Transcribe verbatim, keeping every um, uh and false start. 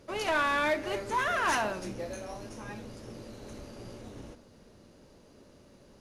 We are. Good job. We get it all the time.